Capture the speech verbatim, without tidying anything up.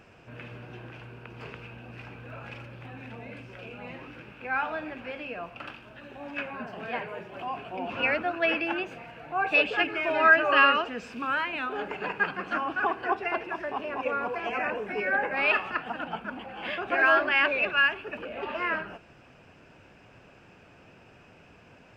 You're all in the video. Yes. Oh, here are the ladies. Oh, take the cores out. To smile. Right? You're all laughing about it. Yeah.